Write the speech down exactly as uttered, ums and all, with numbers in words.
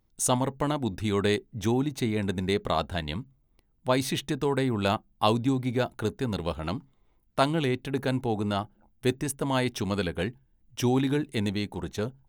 സമർപ്പണബുദ്ധിയോടെ ജോലി ചെയ്യേണ്ടതിന്റെ പ്രാധാന്യം, വൈശിഷ്ട്യത്തോടെയുള്ള ഔദ്യോഗിക കൃത്യനിർവഹണം, തങ്ങൾ ഏറ്റെടുക്കാൻ പോകുന്ന വ്യത്യസ്തമായ ചുമതലകൾ, ജോലികൾ എന്നിവയെക്കുറിച്ച്